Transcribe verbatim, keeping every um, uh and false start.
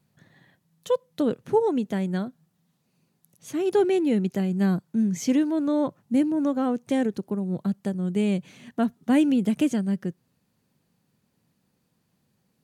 ちょっとフォーみたいなサイドメニューみたいな、うん、汁物麺物が売ってあるところもあったので、まあ、バインミーだけじゃなく